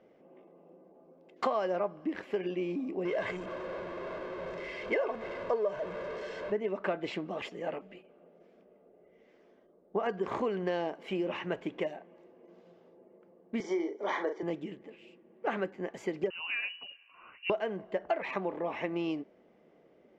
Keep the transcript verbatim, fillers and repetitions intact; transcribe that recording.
قال رب اغفir li ve li ahi. Ya Rabbi, Allah'ım beni ve kardeşimi bağışla ya Rabbi. Ve edhulna fi rahmetike. Bizi rahmetine girdir. Rahmetine esirge. Ve ente erhamur rahimin.